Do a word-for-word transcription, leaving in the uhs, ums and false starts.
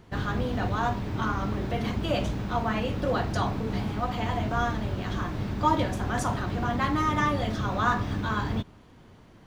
นะคะมีแบบว่าเหมือนเป็นแพ็กเกจเอาไว้ตรวจเจาะภูมิแพ้ว่าแพ้อะไรบ้างอะไรอย่างเงี้ยค่ะก็เดี๋ยวสามารถสอบถามพยาบาลด้านหน้าได้เลยค่ะว่าอันนี้